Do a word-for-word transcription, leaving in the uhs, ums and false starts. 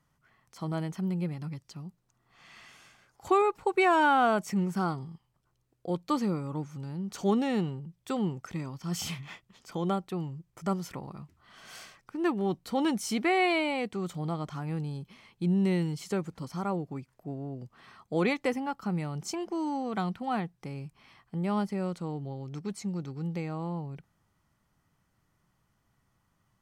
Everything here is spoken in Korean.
전화는 참는 게 매너겠죠. 콜포비아 증상 어떠세요, 여러분은? 저는 좀 그래요, 사실. 전화 좀 부담스러워요. 근데 뭐 저는 집에도 전화가 당연히 있는 시절부터 살아오고 있고, 어릴 때 생각하면 친구랑 통화할 때 안녕하세요, 저 뭐 누구 친구 누군데요,